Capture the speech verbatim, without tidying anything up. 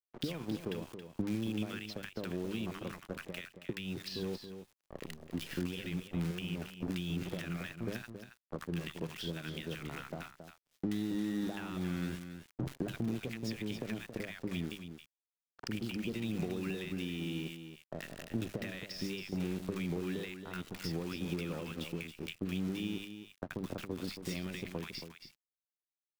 Io ho avuto minima rispetto a voi, ma proprio perché penso di fruire meno di internet proprio nel corso della mia giornata. La, la comunicazione che internet crea quindi il dividere in bolle di eh, interessi, comunque in bolle anche se vuoi ideologiche, e quindi la contrapposizione che poi si